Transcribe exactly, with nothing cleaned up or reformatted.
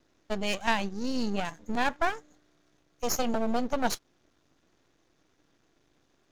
de Ayia Napa es el monumento más